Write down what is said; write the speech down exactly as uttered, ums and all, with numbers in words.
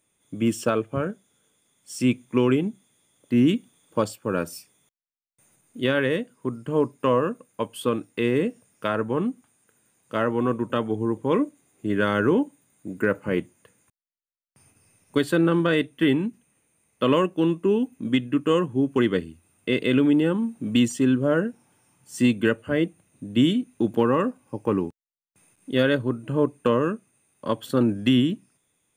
B sulphur, C chlorine, D ফসফৰাছ। ইয়াৰে শুদ্ধ উত্তৰ অপশ্যন এ কাৰ্বন। কাৰ্বনৰ দুটা বহুৰূপ হ'ল হীৰা আৰু গ্ৰাফাইট। কুৱেশ্যন নম্বৰ এইটিন, তলৰ কোনটো বিদ্যুতৰ সুপৰিবাহী? এ এলুমিনিয়াম, বি চিলভাৰ, চি গ্ৰাফাইট, ডি ওপৰৰ সকলো। ইয়াৰে শুদ্ধ উত্তৰ অপশ্যন ডি